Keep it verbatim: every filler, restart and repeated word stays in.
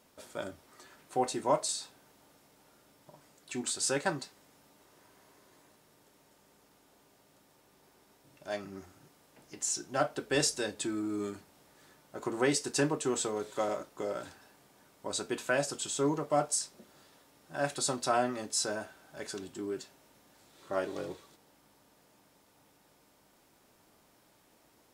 uh, forty watts, joules a second, and it's not the best uh, to. I could raise the temperature so it got, got, was a bit faster to solder, but after some time it's uh, actually do it quite well.